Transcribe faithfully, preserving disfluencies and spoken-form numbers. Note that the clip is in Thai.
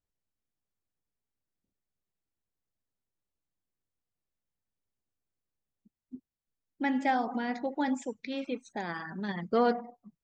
มันจะออกมาทุกวันศุกร์ที่สิบสามอ่ะก็